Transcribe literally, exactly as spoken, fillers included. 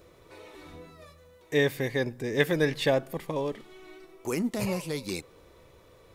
F, gente. F en el chat, por favor. Cuentan las leyendas.